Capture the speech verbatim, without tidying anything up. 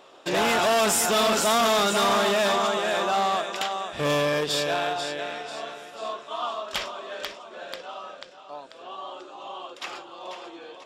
استخوانای الهش